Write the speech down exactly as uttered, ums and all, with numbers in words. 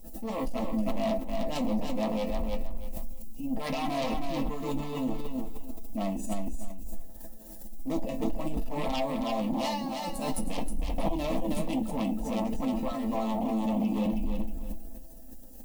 Oh, something like that. That was about it. Nice, nice. Look at the twenty-four hour volume. That's, that's, that's, you know, it's Bitcoin. So the twenty-four hour volume is going to be good.